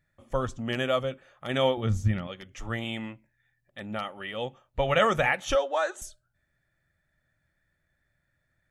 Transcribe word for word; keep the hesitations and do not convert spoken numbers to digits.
first minute of it. I know it was, you know, like a dream and not real. But whatever that show was,